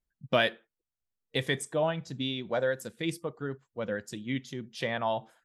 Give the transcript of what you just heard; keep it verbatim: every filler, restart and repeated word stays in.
But if it's going to be, whether it's a Facebook group, whether it's a YouTube channel,